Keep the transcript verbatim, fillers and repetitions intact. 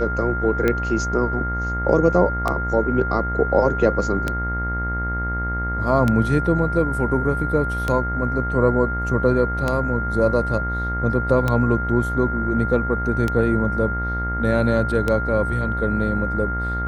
करता हूँ, पोर्ट्रेट खींचता हूँ। और बताओ, आप हॉबी में आपको और क्या पसंद है? हाँ, मुझे तो मतलब फोटोग्राफी का शौक मतलब थोड़ा बहुत छोटा जब था बहुत ज़्यादा था। मतलब तब हम लोग दोस्त लोग निकल पड़ते थे कहीं मतलब नया नया जगह का अभियान करने, मतलब